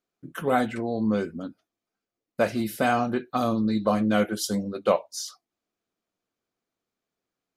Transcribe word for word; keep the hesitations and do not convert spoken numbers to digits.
gradual movement, that he found it only by noticing the dots.